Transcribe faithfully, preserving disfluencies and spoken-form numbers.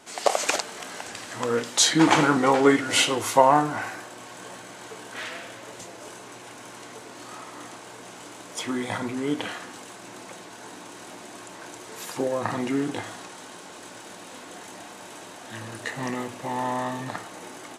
We're at two hundred milliliters so far. three hundred. four hundred. And we're coming up on